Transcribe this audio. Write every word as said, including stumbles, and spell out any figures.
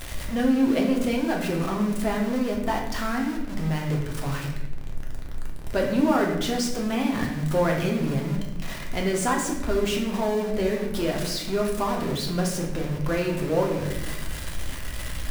Know you anything of your own family at that time? Demanded the fly. But you are just a man for an Indian, and as I suppose you hold their gifts, your fathers must have been brave warriors.